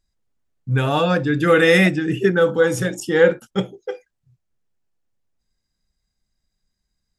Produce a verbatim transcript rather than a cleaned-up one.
No, yo lloré, yo dije, no puede ser cierto.